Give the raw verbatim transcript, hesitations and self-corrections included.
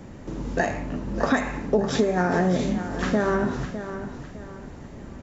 like quite okay lah ya ya